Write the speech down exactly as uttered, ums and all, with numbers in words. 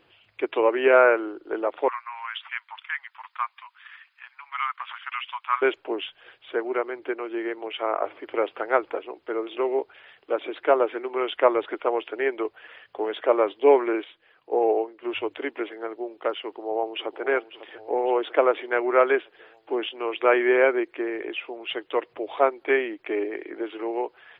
que todavía el, el aforo no es cien por ciento y por tanto el número de pasajeros totales pues seguramente no lleguemos a, a cifras tan altas, ¿no? Pero desde luego las escalas, el número de escalas que estamos teniendo, con escalas dobles o incluso triples en algún caso como vamos a tener, o escalas inaugurales, pues nos da idea de que es un sector pujante y que desde luego